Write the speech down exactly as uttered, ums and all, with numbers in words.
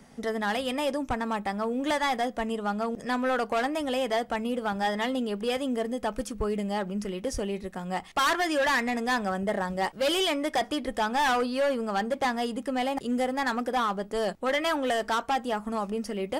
ன்றதுனால என்ன எதுவும் பண்ண மாட்டாங்க, உங்களை தான் ஏதாவது பண்ணிடுவாங்க, நம்மளோட குழந்தைங்களே ஏதாவது பண்ணிடுவாங்க, அதனால நீங்க எப்படியாவது இங்க இருந்து தப்பிச்சு போயிடுங்க அப்படின்னு சொல்லிட்டு சொல்லிட்டு இருக்காங்க. பார்வதியோட அண்ணனுங்க அங்க வந்துடுறாங்க. வெளியில இருந்து கத்திட்டு இருக்காங்க, ஐயோ இவங்க வந்துட்டாங்க, இதுக்கு மேல இங்க இருந்தா நமக்கு தான் ஆபத்து, உடனே உங்களை காப்பாத்தி ஆகணும் அப்படின்னு சொல்லிட்டு